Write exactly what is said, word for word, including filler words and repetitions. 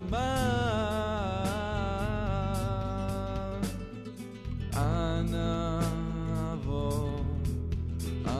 מה אנא אבוא